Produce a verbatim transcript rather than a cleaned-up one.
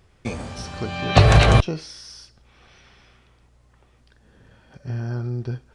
Let's click here to purchase. And